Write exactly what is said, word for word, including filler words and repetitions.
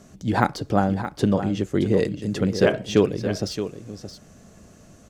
You had to plan, you had to not use your free hit in, in twenty-seven, yeah, surely. Yeah, surely.